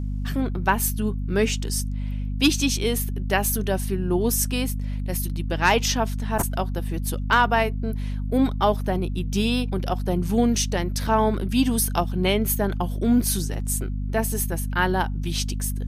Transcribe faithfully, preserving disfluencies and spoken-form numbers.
was du möchtest. Wichtig ist, dass du dafür losgehst, dass du die Bereitschaft hast, auch dafür zu arbeiten, um auch deine Idee und auch dein Wunsch, dein Traum, wie du es auch nennst, dann auch umzusetzen. Das ist das Allerwichtigste.